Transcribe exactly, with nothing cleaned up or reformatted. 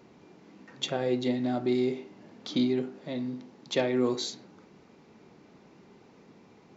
Chigenabe Kheer and Gyros